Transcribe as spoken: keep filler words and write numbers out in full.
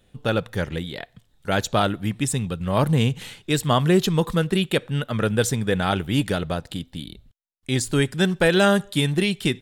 तलब कर लई है। राजपाल वीपी सिंह बदनौर ने इस मामले च मुख मंत्री कैप्टन अमरिंदर सिंह दे नाल भी गलबात कीती। इस तो एक दिन पहला केंद्री